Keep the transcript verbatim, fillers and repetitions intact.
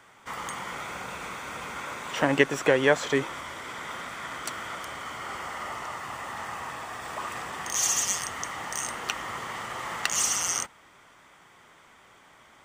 Trying to get this guy yesterday.